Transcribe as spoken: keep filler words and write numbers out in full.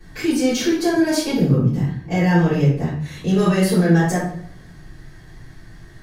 퀴즈에 출전을 하시게 된 겁니다. 에라 모르겠다. 이모부의 손을 맞잡...